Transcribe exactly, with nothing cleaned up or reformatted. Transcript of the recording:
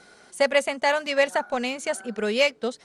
Se presentaron diversas ponencias y proyectos